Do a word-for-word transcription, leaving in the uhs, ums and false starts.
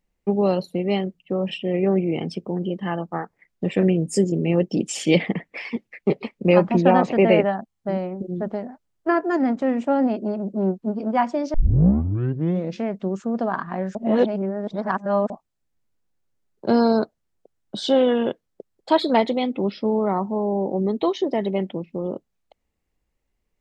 如果随便就是用语言去攻击他的话，那说明你自己没有底气，没有啊，他必说的是要非得，对的，对，是嗯对的。那那呢，就是说你你你你你家先生也是读书的吧？还是说你的学啥都？嗯，是，他是来这边读书，然后我们都是在这边读书的。